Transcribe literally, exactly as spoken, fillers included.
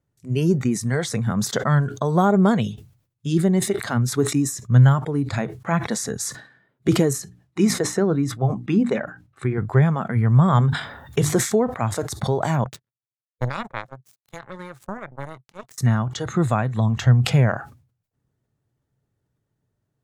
need these nursing homes to earn a lot of money, even if it comes with these monopoly-type practices, because these facilities won't be there for your grandma or your mom if the for-profits pull out. The nonprofits can't really afford what it takes now to provide long-term care.